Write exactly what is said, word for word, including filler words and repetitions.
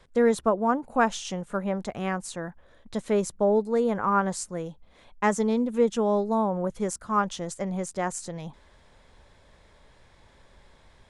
There is but one question for him to answer, to face boldly and honestly, as an individual alone with his conscience and his destiny.